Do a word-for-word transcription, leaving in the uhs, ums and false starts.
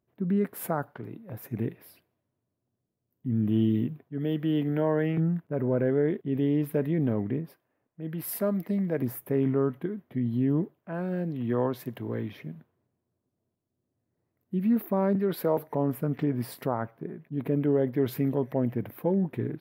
to be exactly as it is. Indeed, you may be ignoring that whatever it is that you notice may be something that is tailored to, to you and your situation. If you find yourself constantly distracted, you can direct your single-pointed focus